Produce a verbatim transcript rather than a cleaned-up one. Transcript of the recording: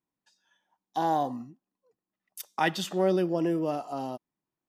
Um, I just really want to uh, uh,